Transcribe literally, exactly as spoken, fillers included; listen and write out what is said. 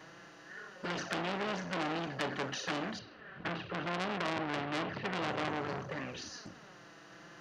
Les tenebres de la nit de Tots Sants ens posaven davant la imatge de la roda del temps.